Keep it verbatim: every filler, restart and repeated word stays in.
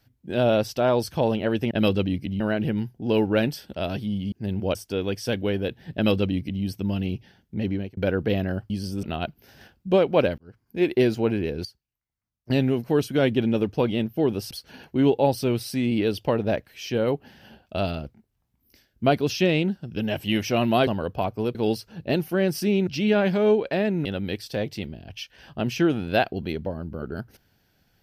Uh, Styles calling everything M L W could use around him low rent. Uh, he then what's to like segue that M L W could use the money, maybe make a better banner, uses it not. But whatever. It is what it is. And of course, we got to get another plug in for this. We will also see, as part of that show, uh, Michael Shane, the nephew of Shawn Michaels, Summer Apocalypticals, and Francine, G I Ho, and in a mixed tag team match. I'm sure that, that will be a barn burner.